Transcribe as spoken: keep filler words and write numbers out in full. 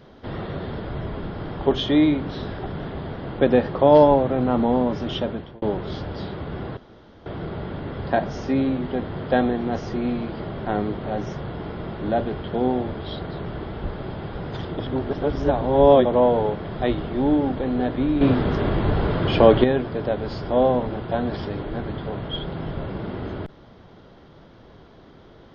خورشید بدهکار نماز شب توست، تأثیر دم مسیح هم از لب توست. سهای را ایوب نبی شاگرد دبستان غم زینب توست.